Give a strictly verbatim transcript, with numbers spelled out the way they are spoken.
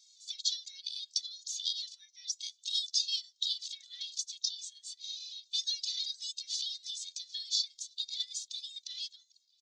their children and told C E F workers that they too gave their lives to Jesus. They learned how to lead their families and devotions and how to study the Bible.